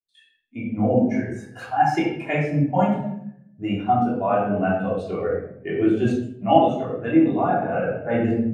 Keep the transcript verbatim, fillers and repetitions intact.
ignore the truth. Classic case in point, the Hunter Biden laptop story. It was just not a story. They didn't lie about it. They just